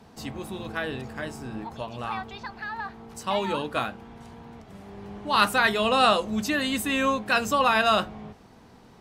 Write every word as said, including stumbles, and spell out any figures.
起步速度开始开始狂拉，超有感！哇塞，有了五阶的 E C U， 感受来了！